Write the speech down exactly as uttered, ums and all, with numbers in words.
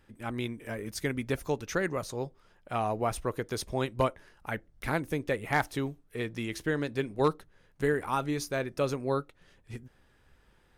I mean, it's going to be difficult to trade Russell uh, Westbrook at this point, but I kind of think that you have to. It, the experiment didn't work. Very obvious that it doesn't work.